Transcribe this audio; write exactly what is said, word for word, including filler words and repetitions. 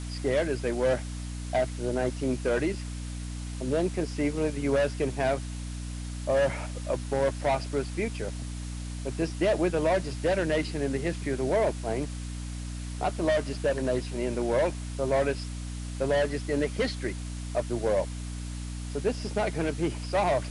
scared as they were after the nineteen thirties. And then conceivably the U S can have a, a more prosperous future. But this debt, we're the largest debtor nation in the history of the world, Plain. Not the largest debtor nation in the world, the largest, the largest in the history of the world. So this is not going to be solved